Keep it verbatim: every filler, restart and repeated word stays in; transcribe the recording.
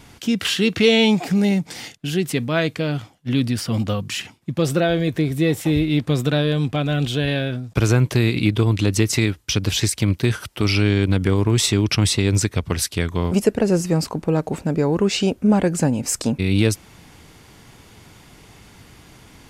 Kipszy piękny, życie bajka, ludzie są dobrzy. I pozdrawiam tych dzieci i pozdrawiam pana Andrzeja. Prezenty idą dla dzieci przede wszystkim tych, którzy na Białorusi uczą się języka polskiego. Wiceprezes Związku Polaków na Białorusi Marek Zaniewski. Jest